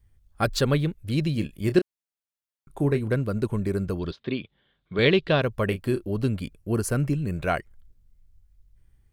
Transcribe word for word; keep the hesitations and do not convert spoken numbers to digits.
அச்சமயம் வீதியில் எதிர் கூடையுடன் வந்து கொண்டிருந்த ஒரு ஸ்திரீ வேளைக்காரப் படைக்கு ஒதுங்கி ஒரு சந்தில் நின்றாள்.